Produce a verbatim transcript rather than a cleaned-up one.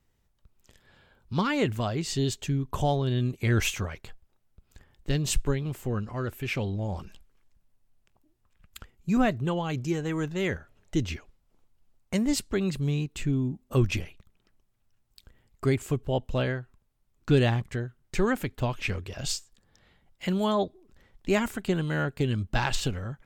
My advice is to call in an airstrike, then spring for an artificial lawn. You had no idea they were there, did you? And this brings me to O J. Great football player, good actor, terrific talk show guest, and, well, the African-American ambassador